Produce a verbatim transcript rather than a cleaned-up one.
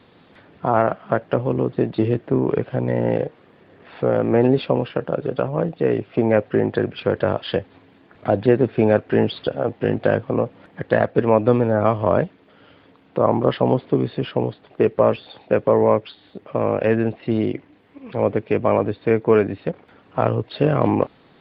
আর একটা হলো যে যেহেতু এখানে মেইনলি সমস্যাটা যেটা হয় যে ফিঙ্গারপ্রিন্টের বিষয়টা আসে, আর যেহেতু ফিঙ্গারপ্রিন্টটা প্রিন্টটা এখনো একটা অ্যাপের মাধ্যমে নেওয়া হয়, তো আমরা সমস্ত কিছু সমস্ত পেপারস পেপার ওয়ার্কস এজেন্সি আমাদেরকে বাংলাদেশ থেকে করে দিছে। আর হচ্ছে আমরা